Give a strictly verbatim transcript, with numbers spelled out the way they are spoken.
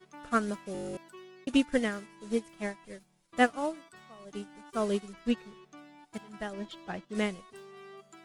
upon the whole, to be pronounced of his character that all its qualities were sullied with weakness and embellished by humanity.